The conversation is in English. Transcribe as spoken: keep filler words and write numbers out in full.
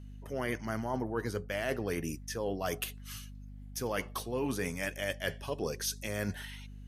point, my mom would work as a bag lady till like till like closing at, at, at Publix. And